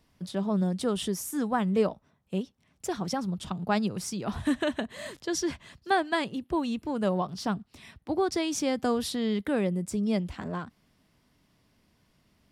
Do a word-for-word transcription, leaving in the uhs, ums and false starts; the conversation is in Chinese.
之后呢就是四万六，诶这好像什么闯关游戏哦就是慢慢一步一步的往上。不过这一些都是个人的经验谈啦。